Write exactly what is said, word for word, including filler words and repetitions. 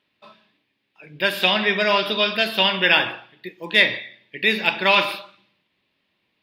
the Son river also called the Son Biraj. Okay, it is across